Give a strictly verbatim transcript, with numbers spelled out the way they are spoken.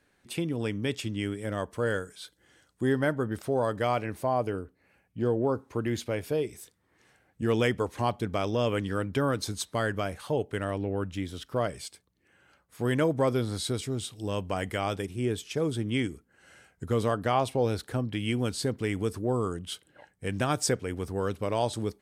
continually mention you in our prayers. We remember before our God and Father your work produced by faith, your labor prompted by love, and your endurance inspired by hope in our Lord Jesus Christ. For we know, brothers and sisters, loved by God, that he has chosen you, because our gospel has come to you, and simply with words, and not simply with words, but also with